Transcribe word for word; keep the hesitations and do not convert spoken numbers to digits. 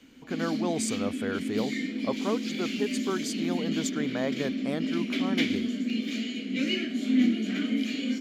Falconer Wilson of Fairfield approached the Pittsburgh steel industry magnate Andrew Carnegie.